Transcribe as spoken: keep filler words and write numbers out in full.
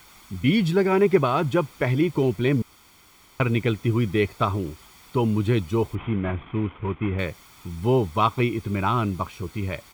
بیج لگانے کے بعد جب پہلی کونپلیں باہر نکلتی ہوئی دیکھتا ہوں تو مجھے جو خوشی محسوس ہوتی ہے وہ واقعی اطمینان بخش ہوتی ہے۔